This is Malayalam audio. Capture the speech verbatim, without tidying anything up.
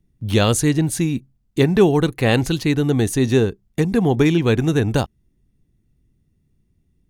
ഗ്യാസ് ഏജൻസി എന്റെ ഓഡർ ക്യാൻസൽ ചെയ്തെന്ന മെസ്സേജ് എന്റെ മൊബൈലിൽ വരുന്നതെന്താ?